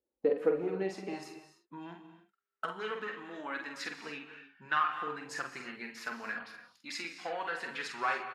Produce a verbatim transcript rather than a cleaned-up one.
That forgiveness is a little bit more than simply not holding something against someone else. You see, Paul doesn't just write